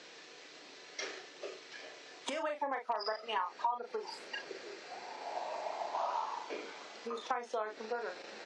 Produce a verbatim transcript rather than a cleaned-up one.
Get away from my car right now. Call the police. He's trying to steal our converter.